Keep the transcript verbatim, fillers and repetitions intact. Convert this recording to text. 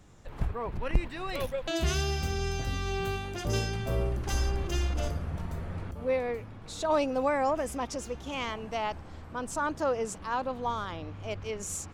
Bro, what are you doing? Bro, bro. We're showing the world as much as we can that Monsanto is out of line. It is